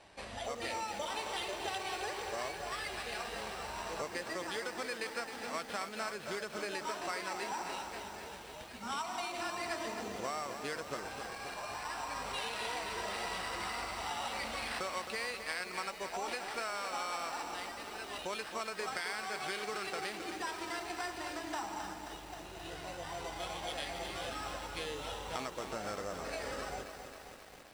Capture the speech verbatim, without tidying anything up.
Okay. Okay, so beautifully lit up. Our Charminar is beautifully lit up finally. Wow, beautiful. So, okay, and manaku police uh, police వాళ్ళది band drill కూడా ఉంటది. అన్న కొంచెం జరగాలి.